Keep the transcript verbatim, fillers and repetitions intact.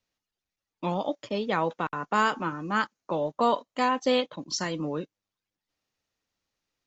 我屋企有爸爸媽媽，哥哥，家姐同細妹